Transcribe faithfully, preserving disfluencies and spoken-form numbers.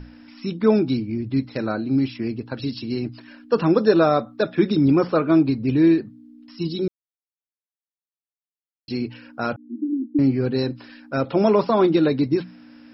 시경기 유두 텔라 링미 쉐기 탑시치기 또 당고들라 딱 벽이 니마 살강기 딜 시징 지 아 요레 통말로 상황길라기